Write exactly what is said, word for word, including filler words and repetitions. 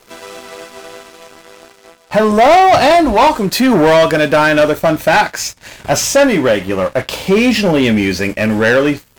Hello and welcome to We're All Gonna Die and Other Fun Facts, a semi-regular, occasionally amusing, and rarely